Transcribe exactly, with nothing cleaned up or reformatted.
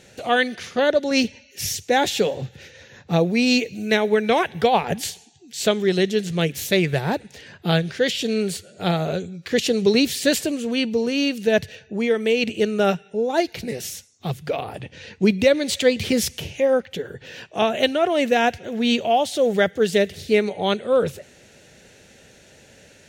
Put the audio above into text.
are incredibly special. Uh, we now, we're not gods. Some religions might say that. Uh, in Christians, uh, Christian belief systems, we believe that we are made in the likeness of God. We demonstrate his character. Uh, and not only that, we also represent him on earth.